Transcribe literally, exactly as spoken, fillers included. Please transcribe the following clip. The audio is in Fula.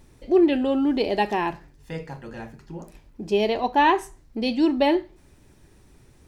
ɓurde lollude e Dakar. Fait cartographique trois. Jeere Okas nde Diourbel